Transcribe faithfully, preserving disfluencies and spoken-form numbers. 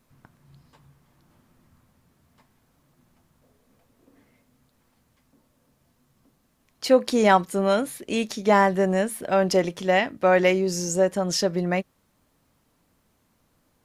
Çok iyi yaptınız. İyi ki geldiniz. Öncelikle böyle yüz yüze tanışabilmek